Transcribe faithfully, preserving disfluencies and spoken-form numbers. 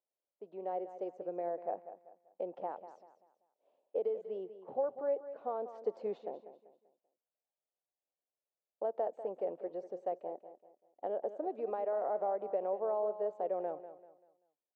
the United States of America, in caps. It is the corporate constitution. Let that sink in for just a second. And some of you might have already been over all of this, I don't know.